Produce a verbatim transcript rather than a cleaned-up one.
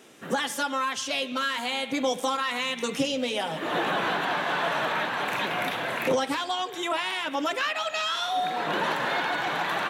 Last summer, I shaved my head. People thought I had leukemia. They're like, how long do you have? I'm like, I don't know.